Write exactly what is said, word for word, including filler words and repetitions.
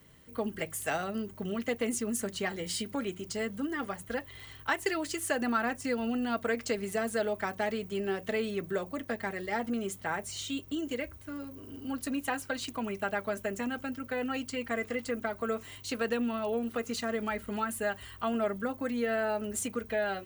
complexă, cu multe tensiuni sociale și politice, dumneavoastră ați reușit să demarați un proiect ce vizează locatarii din trei blocuri pe care le administrați și, indirect, mulțumiți astfel și comunitatea constanțeană, pentru că noi, cei care trecem pe acolo și vedem o înfățișare mai frumoasă a unor blocuri, sigur că